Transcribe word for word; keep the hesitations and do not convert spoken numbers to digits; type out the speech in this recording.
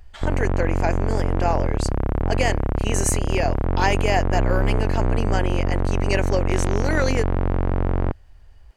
one hundred thirty-five million dollars. Again, he's a C E O. I get that earning a company money and keeping it afloat is literally